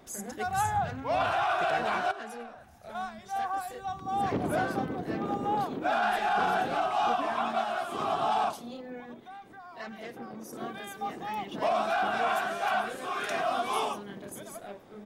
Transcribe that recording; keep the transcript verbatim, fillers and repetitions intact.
Tricks. Ähm, also, ähm, ich sag das jetzt schon, ähm, ähm, helfen uns, ne, dass wir eine Entscheidung nicht nur treffen, sondern dass es auch